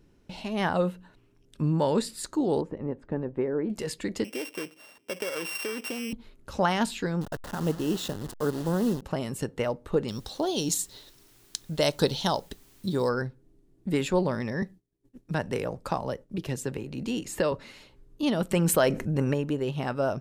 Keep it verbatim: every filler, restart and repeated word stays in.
have most schools, and it's going to vary district to district, but there are certain classroom accommodations or learning plans that they'll put in place that could help your visual learner, but they'll call it because of A D D. So, you know, things like the, maybe they have a